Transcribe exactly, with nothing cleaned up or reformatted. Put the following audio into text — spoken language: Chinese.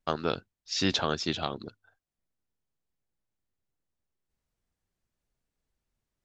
长的，细长细长的。